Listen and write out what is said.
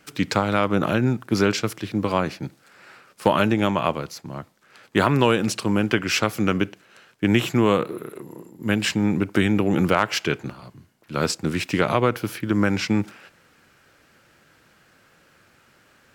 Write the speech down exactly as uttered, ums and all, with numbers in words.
die Teilhabe in allen gesellschaftlichen Bereichen, vor allen Dingen am Arbeitsmarkt. Wir haben neue Instrumente geschaffen, damit wir nicht nur Menschen mit Behinderung in Werkstätten haben. Die leisten eine wichtige Arbeit für viele Menschen.